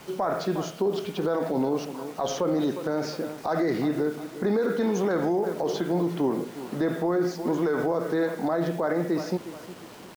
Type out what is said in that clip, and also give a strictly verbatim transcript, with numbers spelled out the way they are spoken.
Os partidos todos que tiveram conosco, a sua militância aguerrida, primeiro que nos levou ao segundo turno, depois nos levou a ter mais de quarenta e cinco